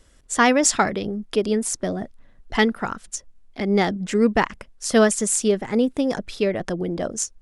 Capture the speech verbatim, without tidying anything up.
Cyrus Harding, Gideon Spilett, Pencroft, and Neb drew back so as to see if anything appeared at the windows.